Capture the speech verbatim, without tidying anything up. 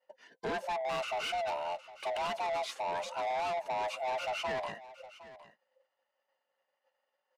Information shared together is force and all force as a shooter.